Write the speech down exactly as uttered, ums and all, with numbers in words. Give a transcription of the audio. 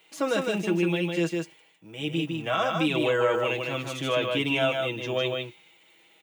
some of the things that we might just maybe not be aware of when it comes to uh, getting out and enjoying